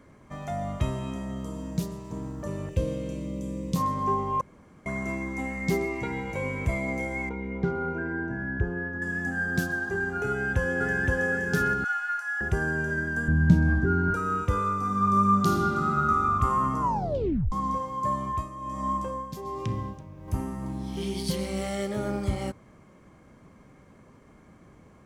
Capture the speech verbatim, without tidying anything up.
이제는